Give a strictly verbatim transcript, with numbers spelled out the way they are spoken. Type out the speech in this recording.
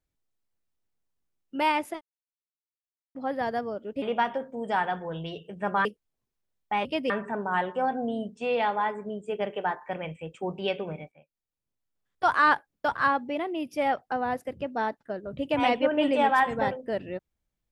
मैं ऐसा बहुत ज्यादा बोल रही हूँ, ठीक पहली बात तो तू ज्यादा बोल रही जबान। है? पहले देख, कान संभाल के और नीचे आवाज नीचे करके बात कर मेरे से, छोटी है तू मेरे से। तो आ तो आप भी ना नीचे आवाज करके बात कर लो, ठीक है? मैं मैं भी क्यों अपनी नीचे लिमिट्स आवाज में बात करूं? कर रही हूँ।